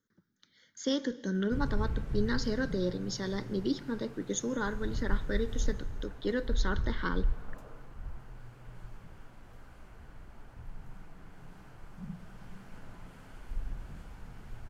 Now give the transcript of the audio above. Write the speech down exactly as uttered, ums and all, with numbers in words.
Seetõttu on Nõlvad avatud pinnase erodeerimisele nii vihmade kui ka suurearvulise rahvaürituste tõttu, kirjutab Saarte Hääl.